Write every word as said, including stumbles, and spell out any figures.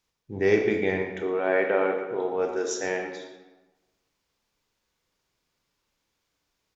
They began to ride out over the sands.